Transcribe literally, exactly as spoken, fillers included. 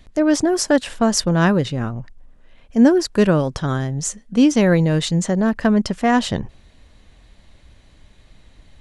There was no such fuss when I was young. In those good old times, these airy notions had not come into fashion.